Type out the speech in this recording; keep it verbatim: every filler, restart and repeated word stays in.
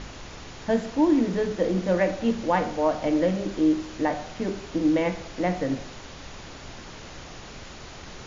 Her school uses the interactive whiteboard and learning aids like cubes in math lessons.